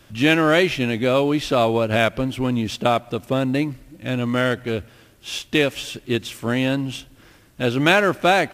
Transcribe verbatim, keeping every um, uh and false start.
generation ago, we saw what happens when you stop the funding and America stiffs its friends. As a matter of fact,